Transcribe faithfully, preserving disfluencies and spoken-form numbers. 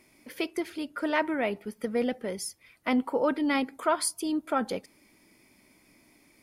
Effectively collaborate with developers and coordinate cross-team projects.